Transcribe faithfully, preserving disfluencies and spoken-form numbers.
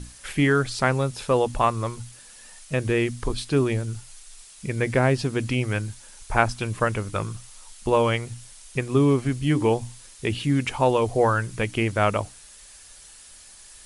Fear, silence fell upon them, and a postilion, in the guise of a demon, passed in front of them, blowing, in lieu of a bugle, a huge hollow horn that gave out a